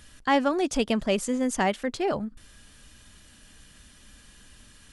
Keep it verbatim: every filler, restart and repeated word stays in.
I've only taken places inside for two.